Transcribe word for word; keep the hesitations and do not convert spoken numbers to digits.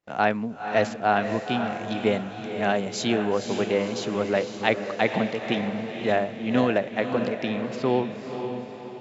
I'm as I'm working event. Yeah, yeah, she was over there. And she was like eye eye contacting. Yeah, you know, like eye contacting. So